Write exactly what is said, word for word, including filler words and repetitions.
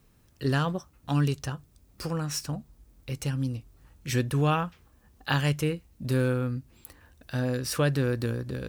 L'arbre, en l'état, pour l'instant, est terminé. Je dois arrêter de, euh, soit de, de, de,